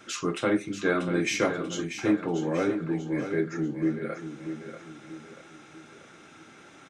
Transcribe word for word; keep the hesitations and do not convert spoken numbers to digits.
Because we're taking down these shutters and people are opening their bedroom window.